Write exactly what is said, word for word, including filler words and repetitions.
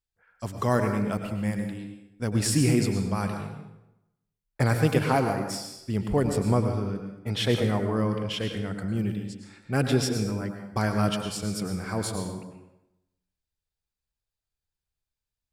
of gardening up humanity that we see Hazel embodying. And I think it highlights the importance of motherhood in shaping our world and shaping our communities, not just in the like biological sense or in the household,